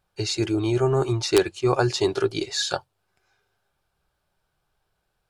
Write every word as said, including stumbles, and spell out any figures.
E si riunirono in cerchio al centro di essa.